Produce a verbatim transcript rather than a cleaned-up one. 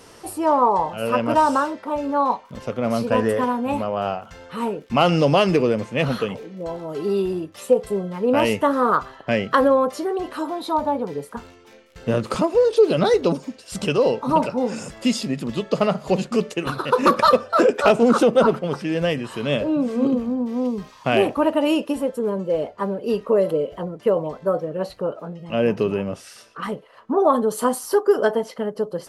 ですよ。桜満開の桜満開で、ね、今は、はい、満の満でございますね、本当に。はい、もういい季節になりました。はいはい、あのちなみに花粉症は大丈夫ですか？いや花粉症じゃないと思うんですけど、なんかティッシュでいつもずっと鼻ほじくってるんで花粉症なのかもしれないですよね。うんうんうんうん。はい、ね、これからいい季節なんで、あのいい声であの今日もどうぞよろしくお願いします。ありがとうございます。はい、もうあの早速私からちょっと質